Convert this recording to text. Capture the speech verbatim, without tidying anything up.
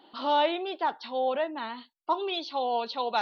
เฮ้ย มีจัดโชว์ด้วยไหม? ต้องมีโชว์ โชว์แบบ